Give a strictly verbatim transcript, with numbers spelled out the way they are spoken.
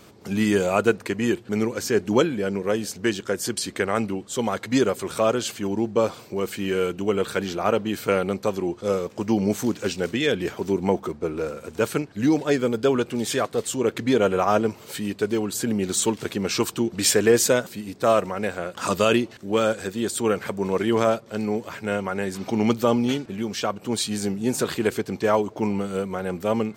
لعدد كبير من رؤساء الدول، لأن يعني الرئيس البيجي قايد سبسي كان عنده سمعة كبيرة في الخارج في أوروبا وفي دول الخليج العربي، فننتظر قدوم وفود أجنبية لحضور موكب الدفن. اليوم أيضا الدولة التونسية أعطت صورة كبيرة للعالم في تداول سلمي للسلطة كما شفتوا بسلاسة في إطار معناها حضاري، وهذه الصورة نحب نوريوها أنه احنا معناها لازم نكونوا متضامنين. اليوم الشعب التونسي لازم ينسى الخلافات متاعه ويكون معناها مضامن